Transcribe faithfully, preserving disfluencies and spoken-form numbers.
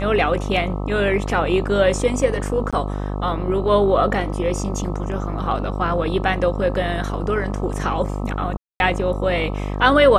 又聊天，又找一个宣泄的出口。嗯，如果我感觉心情不是很好的话，我一般都会跟好多人吐槽，然后大家就会安慰我